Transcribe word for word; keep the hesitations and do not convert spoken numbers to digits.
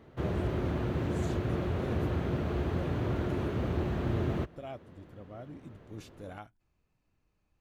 Contrato de trabalho e depois terá